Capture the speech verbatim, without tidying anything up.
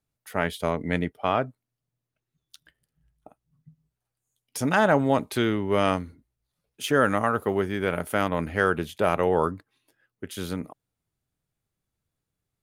Trash Talk Mini Pod. Tonight I want to um, share an article with you that I found on heritage dot org, which is an